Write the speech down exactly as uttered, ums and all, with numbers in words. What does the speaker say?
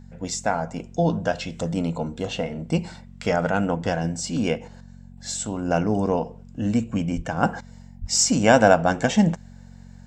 acquistati o da cittadini compiacenti che avranno garanzie sulla loro liquidità, sia dalla banca centrale